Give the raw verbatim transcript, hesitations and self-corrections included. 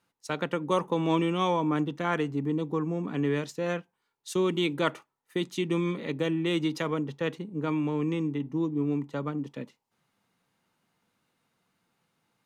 Sakata gorko mauninowo manditare jibinegol mum anniversaire sodi gato fecci ɗum e galleji caɓanɗe tati ngam mauninde duuɓi mum caɓanɗe tati.